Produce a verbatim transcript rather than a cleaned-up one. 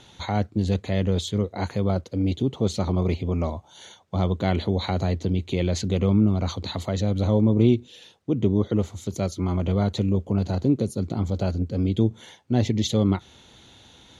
حات نزكايدو سروع أخبات أميتو توسخ مبريه بالله وهاب قال حوحات عيط ميكيل سقدوم نمرخو تحفايشا بزهو مبريه ودبو حلو ففتات ما مدبات اللو كونتاتن كتسلت أنفتاتن تأميتو ناشر دشتوا مع